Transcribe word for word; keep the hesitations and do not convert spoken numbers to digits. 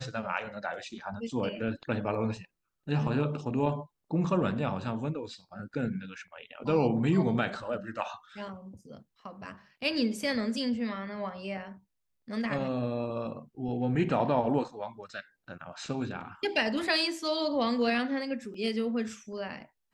写代码，又能打游戏，还能做乱乱七八糟的东西。而且好像好多工科软件，好像 Windows 好像更那个什么一点，但是我没用过 Mac， 我也不知道。这样子，好吧？哎，你现在能进去吗？那网页能打开？呃，我我没找到骆驼王国在在哪，我搜一下啊。在百度上一搜“骆驼王国”，然后它那个主页就会出来。